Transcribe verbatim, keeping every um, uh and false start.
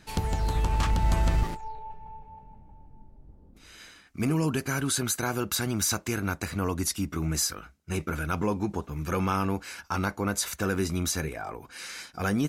Minulou dekádu jsem strávil psaním satir na technologický průmysl. Nejprve na blogu, potom v románu a nakonec v televizním seriálu. Ale nic